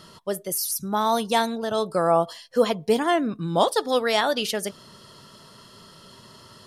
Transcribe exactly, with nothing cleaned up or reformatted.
was this small, young little girl who had been on multiple reality shows.